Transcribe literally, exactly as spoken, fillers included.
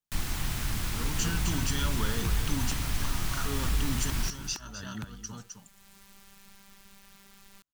油脂杜鹃为杜鹃科杜鹃属下的一个种。